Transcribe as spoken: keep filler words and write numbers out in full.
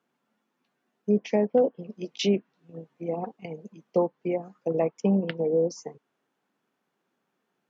He traveled in Egypt, Nubia, and Ethiopia collecting minerals and